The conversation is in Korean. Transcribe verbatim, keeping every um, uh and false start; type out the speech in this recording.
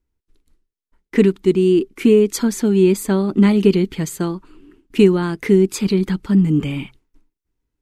그룹들이 괴 처소 위에서 날개를 펴서 괴와 그 채를 덮었는데